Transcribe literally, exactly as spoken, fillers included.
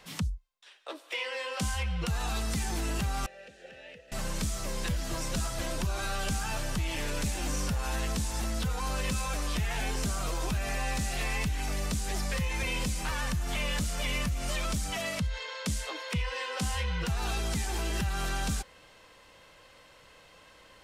I'm feeling like love tonight. There's no stopping what I feel inside. So throw your cares away, 'cause baby I am here to stay. I'm feeling like love tonight.